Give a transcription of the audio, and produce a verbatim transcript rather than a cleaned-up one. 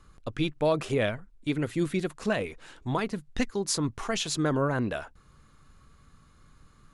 A peat bog here, even a few feet of clay, might have pickled some precious memoranda.